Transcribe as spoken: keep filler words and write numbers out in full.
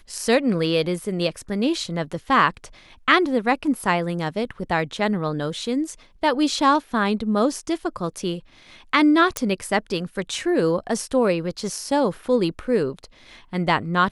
Certainly it is in the explanation of the fact, and the reconciling of it with our general notions, that we shall find most difficulty, and not in accepting for true a story which is so fully proved, and that not